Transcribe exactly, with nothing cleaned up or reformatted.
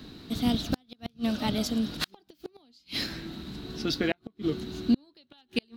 S-ar sparge pe din în care sunt foarte frumoși. Să speria copilul. Nu, că e plac, el